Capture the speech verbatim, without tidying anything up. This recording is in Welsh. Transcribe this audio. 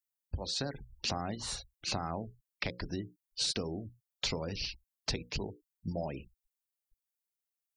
Poser, llaeth, llaw, cegddu, stow, troell, teitl, moi.